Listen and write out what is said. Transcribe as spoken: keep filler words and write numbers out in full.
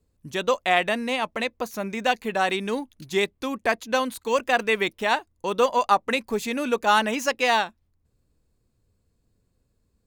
ਜਦੋਂ ਐਡਨ ਨੇ ਆਪਣੇ ਪਸੰਦੀਦਾ ਖਿਡਾਰੀ ਨੂੰ ਜੇਤੂ ਟੱਚਡਾਊਨ ਸਕੋਰ ਕਰਦੇ ਵੇਖਿਆ ਉਦੋਂ ਉਹ ਆਪਣੀ ਖੁਸ਼ੀ ਨੂੰ ਲੁਕਾ ਨਹੀਂ ਸਕਿਆ।